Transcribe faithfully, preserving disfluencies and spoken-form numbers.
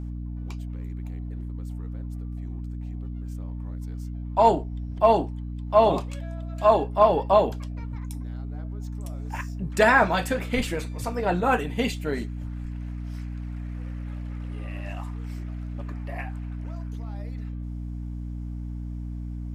which bay became infamous for events that fueled the Cuban Missile Crisis. Oh, oh, oh, oh, oh, oh. Now that was close. Damn, I took history. It's something I learned in history. Yeah, look at that.